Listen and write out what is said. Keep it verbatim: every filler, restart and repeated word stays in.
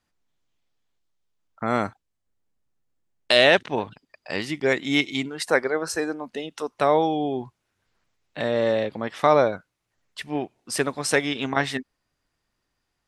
Ah, é, pô. É gigante. E, e no Instagram você ainda não tem total. É, como é que fala? Tipo, você não consegue imaginar.